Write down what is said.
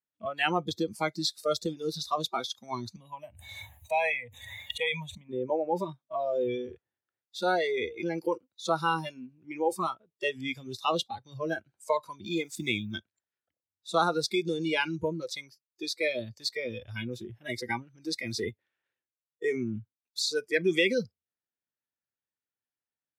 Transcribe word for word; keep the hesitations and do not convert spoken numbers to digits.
og nærmere bestemt faktisk først til vi nåede til straffesparkskonkurrencen mod Holland. Der øh, jeg er hjemme hos min øh, mor og morfar, og øh, så af øh, en eller anden grund, så har han, min morfar, da vi kom til straffespark mod Holland, for at komme i E M-finalen, mand. Så har der sket noget inde i hjernen på ham, der tænkte, det skal, det skal han nu se. Han er ikke så gammel, men det skal han se. Øhm, så jeg blev vækket.